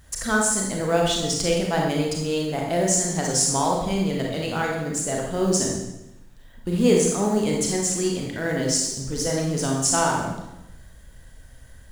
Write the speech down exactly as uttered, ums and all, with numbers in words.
Constant interruption is taken by many to mean that Edison has a small opinion of any arguments that oppose him, but he is only intensely in earnest in presenting his own side.